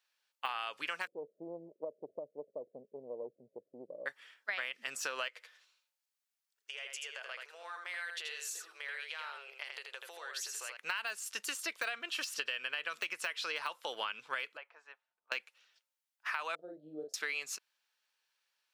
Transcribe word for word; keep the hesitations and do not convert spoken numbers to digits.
Uh, we don't have to assume what success looks like in, in relationships either. Right. right. And so, like, the idea that, like, more marriages who marry young end in divorce is, like, not a statistic that I'm interested in, and I don't think it's actually a helpful one, right? Like, because if, like, however you experience